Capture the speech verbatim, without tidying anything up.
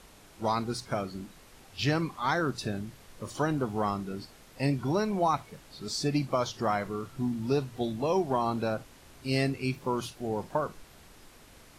Rhonda's cousin, Jim Ireton, a friend of Rhonda's, and Glenn Watkins, a city bus driver who lived below Rhonda in a first-floor apartment.